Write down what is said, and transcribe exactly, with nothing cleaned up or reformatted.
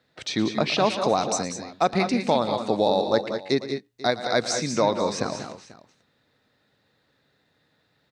to a shelf collapsing, a painting falling off the wall. Like it, it I've I've seen it all go south.